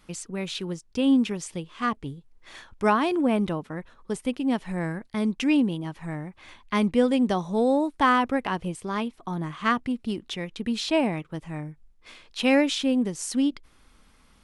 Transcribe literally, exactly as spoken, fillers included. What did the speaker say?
where she was dangerously happy, Brian Wendover was thinking of her and dreaming of her and building the whole fabric of his life on a happy future to be shared with her, cherishing the sweet